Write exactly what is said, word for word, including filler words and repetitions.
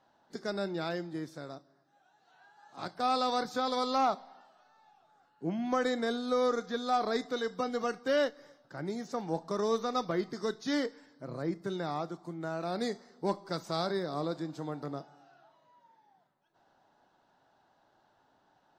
ఇంతకన్నా న్యాయం చేశాడా? అకాల వర్షాల వల్ల ఉమ్మడి నెల్లూరు జిల్లా రైతులు ఇబ్బంది పడితే కనీసం ఒక్క రోజున బయటికి వచ్చి రైతుల్ని ఆదుకున్నాడా అని ఒక్కసారి ఆలోచించమంటున్నా.